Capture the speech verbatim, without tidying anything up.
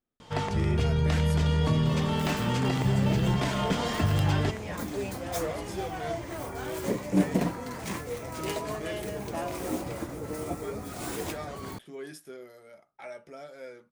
Touriste euh, à la plage, euh,